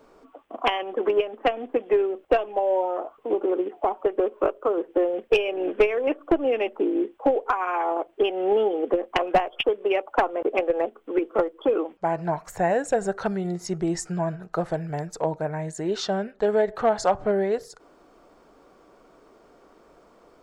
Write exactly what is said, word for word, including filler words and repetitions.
And we intend to do some more with Relief packages for persons in various communities who are in need, and that should be upcoming in the next week or two. Bad Knox says, as a community-based non-government organization, the Red Cross operates